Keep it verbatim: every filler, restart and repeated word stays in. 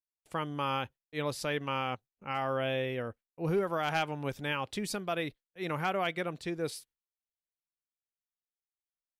from my, you know, let's say my I R A or whoever I have them with now to somebody, you know, how do I get them to this